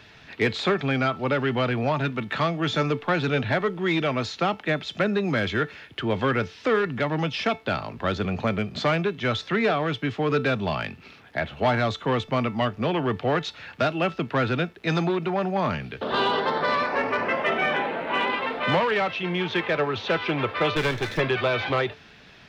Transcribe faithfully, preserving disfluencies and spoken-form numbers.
It's certainly not what everybody wanted, but Congress and the president have agreed on a stopgap spending measure to avert a third government shutdown. President Clinton signed it just three hours before the deadline. As White House correspondent Mark Nola reports, that left the president in the mood to unwind. Mariachi music at a reception the president attended last night